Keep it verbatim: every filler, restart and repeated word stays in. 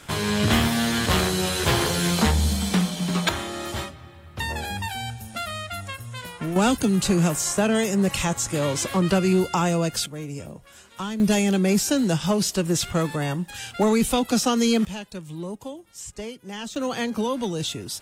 Welcome to Health Center in the Catskills on W I O X Radio. I'm Diana Mason, the host of this program, where we focus on the impact of local, state, national, and global issues